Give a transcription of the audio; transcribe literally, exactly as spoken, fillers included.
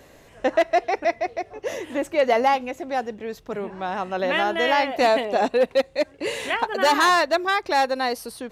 Det skrev jag länge sedan vi hade brus på rummet, Hanna-Lena. Det längtar jag efter. Det här, de här kläderna är så super.